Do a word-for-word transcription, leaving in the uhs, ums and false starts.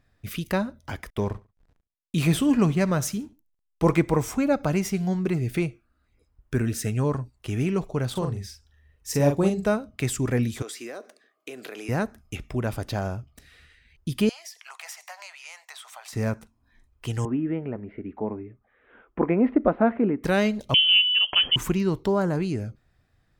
significa actor. Y Jesús los llama así porque por fuera parecen hombres de fe, pero el Señor, que ve los corazones, se da cuenta que su religiosidad en realidad es pura fachada. ¿Y qué es lo que hace tan evidente su falsedad? Que no viven la misericordia. Porque en este pasaje le traen a un niño sufrido toda la vida.